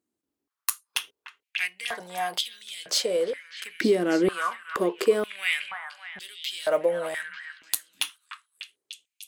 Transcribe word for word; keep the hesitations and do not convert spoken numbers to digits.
adek nyang ki mia acel ki pyeraryo poke angwen bedo pyerabongwen.